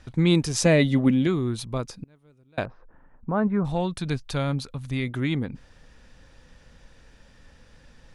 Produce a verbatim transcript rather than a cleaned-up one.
It mean to say you will lose, but nevertheless, mind you hold to the terms of the agreement.